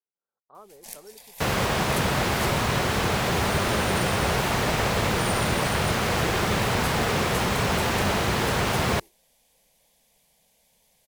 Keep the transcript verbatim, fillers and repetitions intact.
ఆమె తమిళ చిత్ర